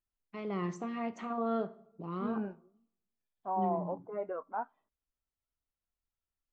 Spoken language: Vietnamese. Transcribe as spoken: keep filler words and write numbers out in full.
hay là Shanghai Tower đó. Ừm, ồ, Ừ. ok được đó.